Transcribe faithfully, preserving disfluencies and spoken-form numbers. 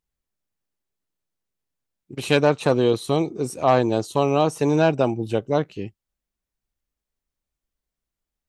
Bir şeyler çalıyorsun. Aynen. Sonra seni nereden bulacaklar ki?